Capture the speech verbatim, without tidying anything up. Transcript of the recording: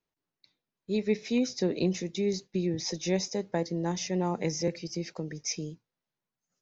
He refused to introduce bills suggested by the National Executive Committee.